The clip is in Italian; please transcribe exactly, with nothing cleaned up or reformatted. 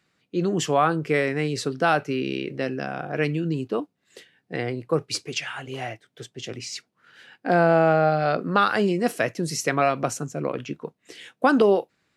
in uso anche nei soldati del Regno Unito, eh, i corpi speciali, è eh, tutto specialissimo. Uh, ma in effetti è un sistema abbastanza logico. Quando